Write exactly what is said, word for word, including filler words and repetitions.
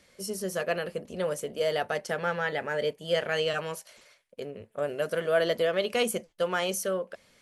Es eso es acá en Argentina, o es el Día de la Pachamama, la madre tierra, digamos, en, o en otro lugar de Latinoamérica, y se toma eso